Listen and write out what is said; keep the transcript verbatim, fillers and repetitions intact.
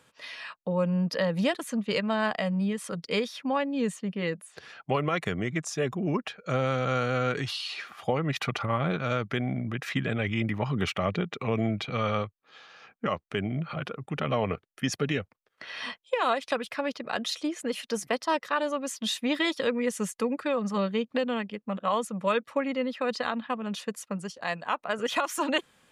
Und, äh, wir, das sind wie immer, äh, Nils und ich. Moin Nils, wie geht's? Moin Maike, mir geht's sehr gut. Äh, ich freue mich total, äh, bin mit viel Energie in die Woche gestartet und äh, ja, bin halt guter Laune. Wie ist es bei dir? Ja, ich glaube, ich kann mich dem anschließen. Ich finde das Wetter gerade so ein bisschen schwierig. Irgendwie ist es dunkel und soll regnen und dann geht man raus im Wollpulli, den ich heute anhabe, und dann schwitzt man sich einen ab. Also ich habe so nicht